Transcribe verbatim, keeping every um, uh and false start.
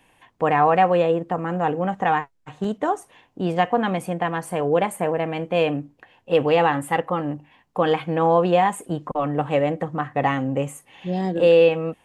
Por ahora voy a ir tomando algunos trabajitos y ya cuando me sienta más segura, seguramente eh, voy a avanzar con, con las novias y con los eventos más grandes. Claro. Em,